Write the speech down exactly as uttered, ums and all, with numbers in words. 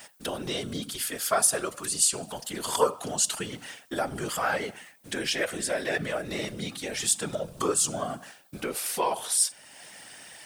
dont Néhémie qui fait face à l'opposition quand il reconstruit la muraille de Jérusalem, et un Néhémie qui a justement besoin de force.